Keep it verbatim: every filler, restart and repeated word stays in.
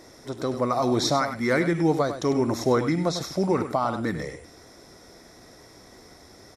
Tatau bala au e sa i ai le lua vai tolu no foi lima se fulu le pale mene.